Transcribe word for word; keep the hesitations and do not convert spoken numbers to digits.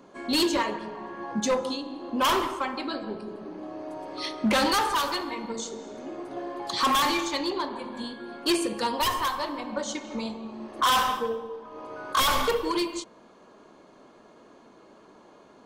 ली जाएगी जो कि नॉन रिफंडेबल होगी। गंगा सागर मेंबरशिप, हमारे शनि मंदिर की इस गंगा सागर मेंबरशिप में आपको आपके पूरे